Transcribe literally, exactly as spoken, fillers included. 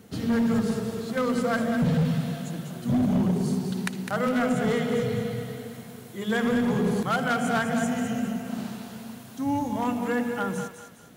Tinha que usar two votes. Haruna said eleven votes. Mala Sani two hundred